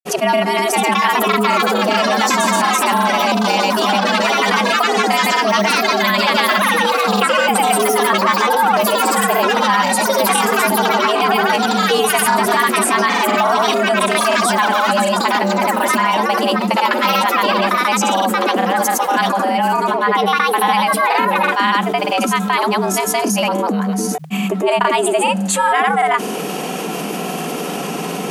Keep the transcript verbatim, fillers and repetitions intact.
País de hecho,